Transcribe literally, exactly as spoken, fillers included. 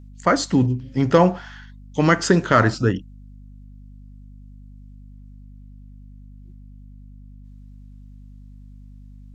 faz tudo. Então, como é que você encara isso daí?